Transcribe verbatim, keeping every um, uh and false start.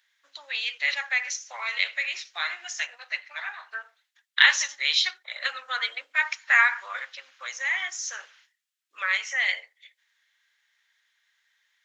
no Twitter, já pega spoiler. Eu peguei spoiler da segunda temporada. Aí assim, bicho, eu não vou nem me impactar agora, que coisa é essa? Mas é.